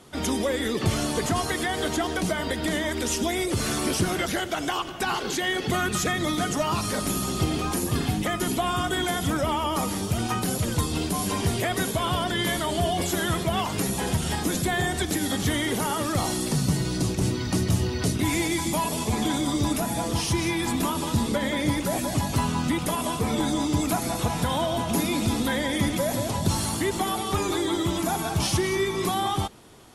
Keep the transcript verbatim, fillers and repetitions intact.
To wail, the drum began to jump, the band began to swing. You should have heard the knocked out jailbird sing, let's rock. Everybody, let's rock. Everybody in a wholesale block was dancing to the J-High rock. Bebop balloon, she's my baby. Bebop balloon, don't mean maybe. Bebop balloon, she's my